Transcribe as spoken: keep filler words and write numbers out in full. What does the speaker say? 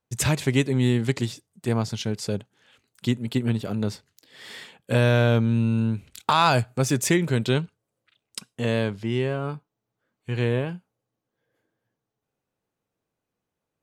Die Zeit vergeht irgendwie wirklich dermaßen schnell Zeit. Geht, geht mir nicht anders. Ähm, ah, was ich erzählen könnte, äh, wäre